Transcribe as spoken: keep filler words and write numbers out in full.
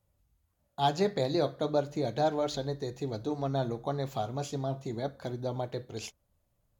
આજે પહેલી ઓક્ટોબરથી અઢાર વર્ષ અને તેથી વધુ ઉંમરના લોકોને ફાર્મસીમાંથી વેપ ખરીદવા માટે પ્રેસ